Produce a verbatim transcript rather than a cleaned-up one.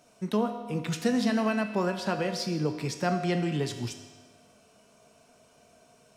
en que ustedes ya no van a poder saber si lo que están viendo y les gusta